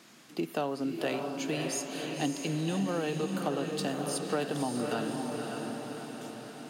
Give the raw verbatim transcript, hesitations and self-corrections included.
fifty thousand date trees and innumerable colored tents spread among them.